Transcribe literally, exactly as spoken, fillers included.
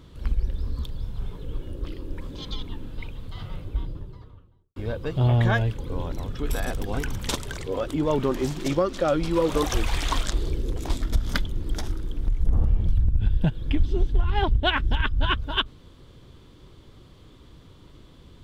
You happy? Oh, okay. Right. Right, I'll twit that out of the way. Right, you hold on to him. He won't go, you hold on to him. Give us a smile.